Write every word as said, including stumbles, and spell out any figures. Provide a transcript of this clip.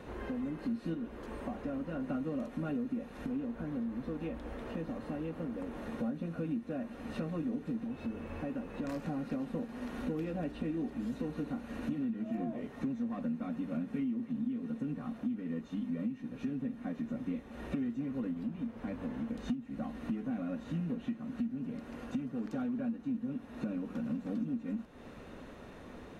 我们只是把加油站当做了卖油点，没有看成零售店，缺少商业氛围，完全可以在销售油品同时开展交叉销售，多业态切入零售市场。业内人士认为，中石化等大集团非油品业务的增长，意味着其原始的身份开始转变，这为今后的盈利开拓了一个新渠道，也带来了新的市场竞争点。今后加油站的竞争将有可能从目前